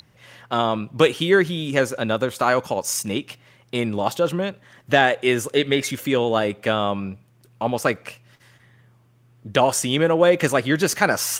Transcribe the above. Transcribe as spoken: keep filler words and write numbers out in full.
Um, but here he has another style called Snake in Lost Judgment that is, it makes you feel like um, almost like Dhalsim in a way, because like you're just kind of